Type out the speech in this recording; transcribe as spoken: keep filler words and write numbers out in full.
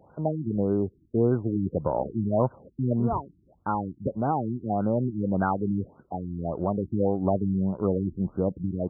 among the news is readable, you know, and right. Um, but now, um, in, in a monogamous, um, wonderful, loving relationship, be like,